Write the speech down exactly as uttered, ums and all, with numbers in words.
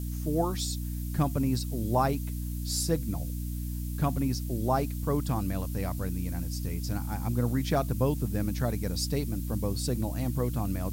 force companies like Signal, companies like Proton Mail if they operate in the United States. And I, I'm going to reach out to both of them and try to get a statement from both Signal and Proton Mail